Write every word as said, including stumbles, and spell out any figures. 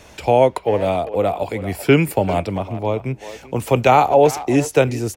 Talk oder, oder auch irgendwie Filmformate machen wollten. Und von da aus ist dann dieses